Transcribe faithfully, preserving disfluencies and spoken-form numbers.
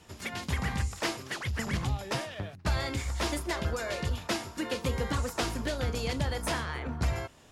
Oh, yeah. Fun, let's not worry. We can think about responsibility another time.